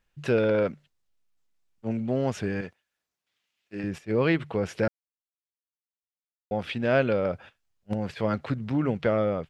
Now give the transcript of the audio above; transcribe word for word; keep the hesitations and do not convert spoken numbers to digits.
Euh, donc bon, c'est c'est c'est horrible quoi. C'était en finale, euh, on- sur un coup de boule, on perd.